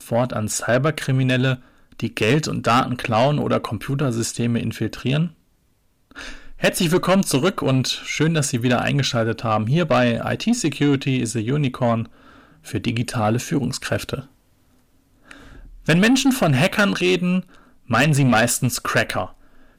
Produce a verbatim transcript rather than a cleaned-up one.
fortan Cyberkriminelle, die Geld und Daten klauen oder Computersysteme infiltrieren? Herzlich willkommen zurück und schön, dass Sie wieder eingeschaltet haben hier bei I T Security is a Unicorn für digitale Führungskräfte. Wenn Menschen von Hackern reden, meinen sie meistens Cracker,